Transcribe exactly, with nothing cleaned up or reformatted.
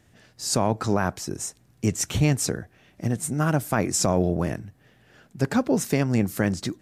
Saul collapses. It's cancer, and it's not a fight Saul will win. The couple's family and friends do